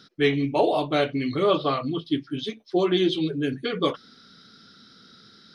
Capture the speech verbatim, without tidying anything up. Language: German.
Wegen Bauarbeiten im Hörsaal muss die Physikvorlesung in den Hilbert